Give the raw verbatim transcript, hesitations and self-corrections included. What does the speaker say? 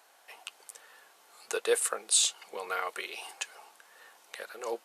The difference will now be to get an open